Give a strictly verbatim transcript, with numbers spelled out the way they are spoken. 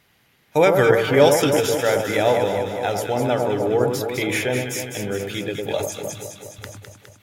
However, he also described the album as one that rewards patience and repeated lessons.